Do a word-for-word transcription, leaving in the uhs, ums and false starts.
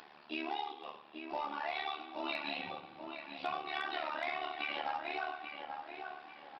y juntos formaremos un equipo. Son grandes valores que de la